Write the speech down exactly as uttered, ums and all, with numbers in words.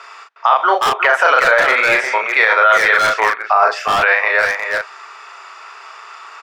आप लोग को कैसा लग रहा है ये सुन के अगर आप ये एपिसोड आज सुन रहे हैं या